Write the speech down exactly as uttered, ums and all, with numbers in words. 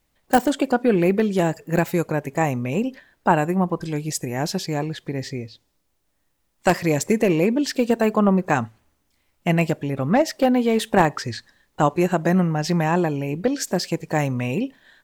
καθώς και κάποιο label για γραφειοκρατικά email, παράδειγμα από τη λογιστριά σας ή άλλες υπηρεσίες. Θα χρειαστείτε labels και για τα οικονομικά. Ένα για πληρωμές και ένα για εισπράξεις, τα οποία θα μπαίνουν μαζί με άλλα labels στα σχετικά email,